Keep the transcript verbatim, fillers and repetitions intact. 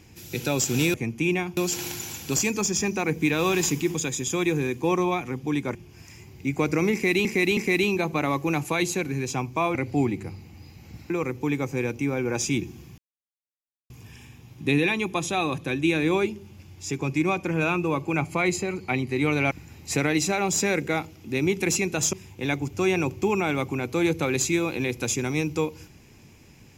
Estados Unidos, Argentina, doscientos sesenta respiradores, equipos accesorios desde Córdoba, República, y cuatro mil jeringas para vacunas Pfizer desde San Pablo, República, República Federativa del Brasil. Desde el año pasado hasta el día de hoy, se continúa trasladando vacunas Pfizer al interior de la... Se realizaron cerca de mil trescientas horas en la custodia nocturna del vacunatorio establecido en el estacionamiento